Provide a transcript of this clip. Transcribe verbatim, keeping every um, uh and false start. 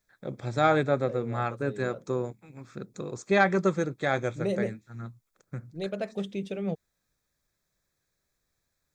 फंसा देता था तो सही बात है, मारते थे, सही अब बात है। तो फिर तो उसके आगे तो फिर क्या कर नहीं सकता है नहीं इंसान अब। नहीं, पता कुछ टीचरों में